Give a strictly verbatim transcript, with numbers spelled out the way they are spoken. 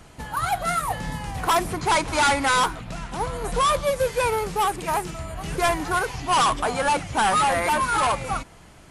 Concentrate, Fiona. Why did you get in, Fiona? Get into a swap. Are your legs hurting? No, don't swap.